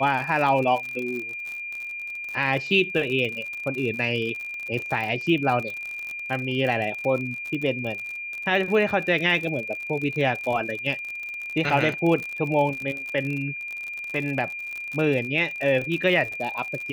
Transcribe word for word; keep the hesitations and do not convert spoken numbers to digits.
ว่าถ้าเราลองดูอาชีพตัวเองเนี่ยคนอื่นในในสายอาชีพเราเนี่ยมันมีหลายๆคนที่เป็นเหมือนถ้าจะพูดให้เข้าใจง่ายก็เหมือนแบบพวกวิทยากรอะไรเงี้ยที่เขาได้พูดชั่วโมงนึงเป็นเป็นแบบหมื่นเงี้ยเออพี่ก็อยากจะอัพสกิ